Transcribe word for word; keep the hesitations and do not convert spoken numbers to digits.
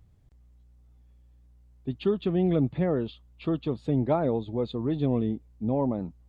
The Church of England parish church of Saint Giles was originally Norman.